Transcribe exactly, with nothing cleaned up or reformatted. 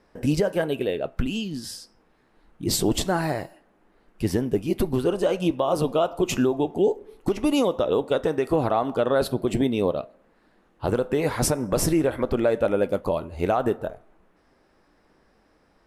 नतीजा क्या निकलेगा? प्लीज ये सोचना है कि जिंदगी तो गुजर जाएगी। बाज़ औक़ात कुछ लोगों को कुछ भी नहीं होता, लोग कहते हैं देखो हराम कर रहा है, इसको कुछ भी नहीं हो रहा। हज़रत हसन बसरी रहमतुल्लाह तआला अलैह का कौल हिला देता है।